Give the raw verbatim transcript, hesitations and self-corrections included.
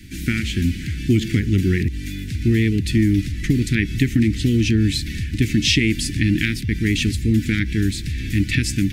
fashion was quite liberating. We were able to prototype different enclosures, different shapes and aspect ratios, form factors, and test them.